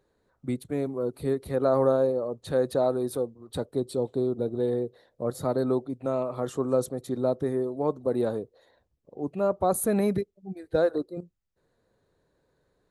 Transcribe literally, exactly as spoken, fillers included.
बीच में खे, खेला हो रहा है और छह चार ये सब छक्के चौके लग रहे हैं और सारे लोग इतना हर्षोल्लास में चिल्लाते हैं, बहुत बढ़िया है। उतना पास से नहीं देखने को मिलता है लेकिन।